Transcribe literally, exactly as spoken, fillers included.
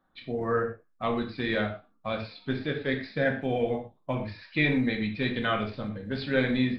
or I would say a, a specific sample of skin maybe taken out of something. This really needs